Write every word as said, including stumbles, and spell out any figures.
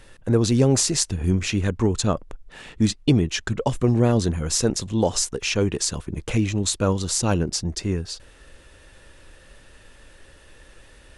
and there was a young sister whom she had brought up, whose image could often rouse in her a sense of loss that showed itself in occasional spells of silence and tears.